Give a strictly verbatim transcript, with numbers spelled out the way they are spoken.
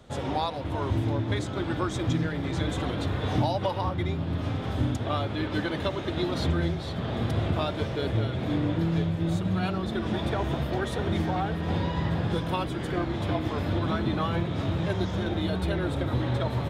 It's a model for, for basically reverse engineering these instruments. All mahogany. Uh, they're they're going to come with the Gila strings. Uh, the, the, the, the soprano is going to retail for four seventy-five. The concert's going to retail for four ninety-nine, and the, and the uh, tenor is going to retail for